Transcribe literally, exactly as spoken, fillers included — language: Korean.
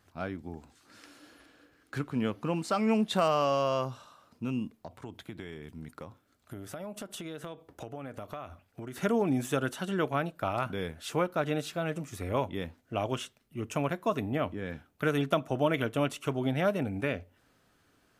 아이고. 그렇군요. 그럼 쌍용차는 앞으로 어떻게 됩니까? 그 쌍용차 측에서 법원에다가 우리 새로운 인수자를 찾으려고 하니까 네. 시월까지는 시간을 좀 주세요. 예. 라고 시, 요청을 했거든요. 예. 그래서 일단 법원의 결정을 지켜보긴 해야 되는데